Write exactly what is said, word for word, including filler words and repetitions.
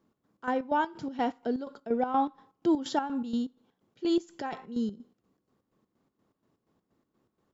I want to have a look around Dushanbe. Please guide me.